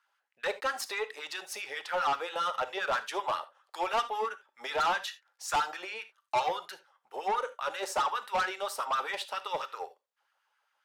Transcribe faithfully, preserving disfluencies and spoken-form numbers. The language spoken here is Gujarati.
ડેક્કન સ્ટેટ એજન્સી હેઠળ આવેલા અન્ય રાજ્યોમાં કોલ્હાપુર, મિરાજ, સાંગલી, ઔંધ, ભોર અને સાવંતવાડીનો સમાવેશ થતો હતો.